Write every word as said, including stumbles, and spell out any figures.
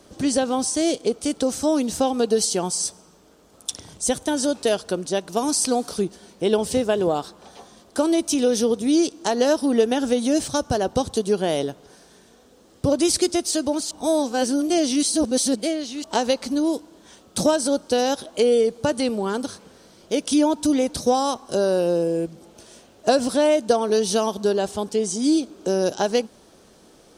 plus avancée était au fond une forme de science. Certains auteurs, comme Jack Vance, l'ont cru et l'ont fait valoir. Qu'en est-il aujourd'hui, à l'heure où le merveilleux frappe à la porte du réel ? Pour discuter de ce bon sens, on va zoomer juste avec nous trois auteurs, et pas des moindres, et qui ont tous les trois euh, œuvré dans le genre de la fantaisie, euh, avec